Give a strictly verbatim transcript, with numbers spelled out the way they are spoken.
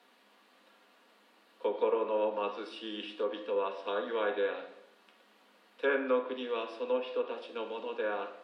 心の貧しい人々は幸いである。天の国はその人たちのものである。